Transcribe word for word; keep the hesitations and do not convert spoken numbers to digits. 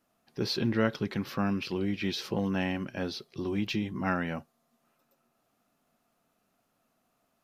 This indirectly confirms Luigi's full name as Luigi Mario.